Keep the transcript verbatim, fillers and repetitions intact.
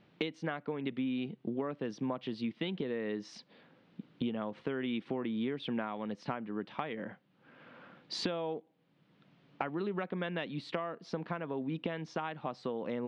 it's not going to be worth as much as you think it is, you know, thirty, forty years from now when it's time to retire. So I really recommend that you start some kind of a weekend side hustle and